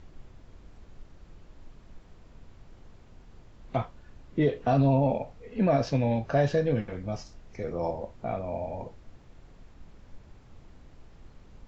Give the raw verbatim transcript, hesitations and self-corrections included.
あ、いえ、あの、今、その会社にもよりますけど、あの、